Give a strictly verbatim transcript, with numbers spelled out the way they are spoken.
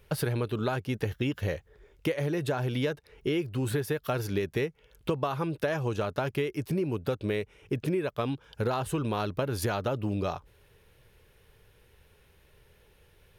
رحمۃ اللہ کی تحقیق ہے کہ اہل جاہلیت ایک دوسرے سے قرض لیتے تو باہم طے ہو جاتا کہ اتنی مدت میں اتنی رقم رأس المال پر زیادہ دوں گا۔